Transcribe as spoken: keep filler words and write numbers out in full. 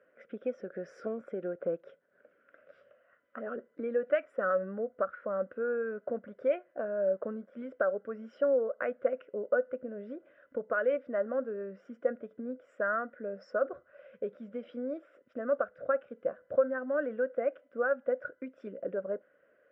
expliquer ce que sont ces low-tech. Alors, les low-tech, c'est un mot parfois un peu compliqué euh, qu'on utilise par opposition au high-tech, aux hautes technologies, pour parler finalement de systèmes techniques simples, sobres, et qui se définissent finalement par trois critères. Premièrement, les low-tech doivent être utiles. Elles doivent